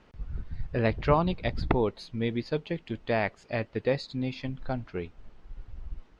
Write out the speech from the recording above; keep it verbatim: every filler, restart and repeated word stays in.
Electronic exports may be subject to tax at the destination country.